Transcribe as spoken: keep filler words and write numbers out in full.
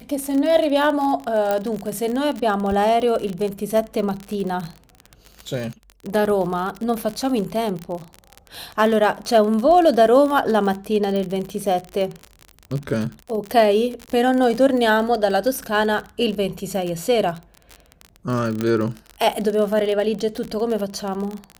Che se noi arriviamo, eh, dunque, se noi abbiamo l'aereo il ventisette mattina Sì. da Roma, non facciamo in tempo. Allora, c'è un volo da Roma la mattina del ventisette, Ok. ok? Però noi torniamo dalla Toscana il ventisei a sera. Ah, è vero. Eh, dobbiamo fare le valigie e tutto, come facciamo?